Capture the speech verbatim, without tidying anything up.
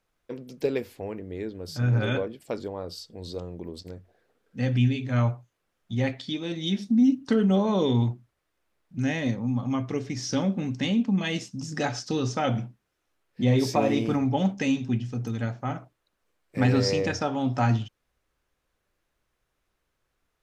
Lembro do telefone mesmo, assim, mas eu Aham. gosto de fazer umas, uns ângulos, né? É bem legal. E aquilo ali me tornou, né, uma, uma profissão com o tempo, mas desgastou, sabe? E aí eu parei por Sim, um bom tempo de fotografar, mas eu sinto é, essa vontade.